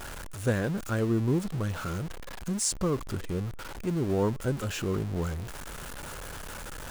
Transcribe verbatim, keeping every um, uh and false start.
Then I removed my hand and spoke to him in a warm and assuring way.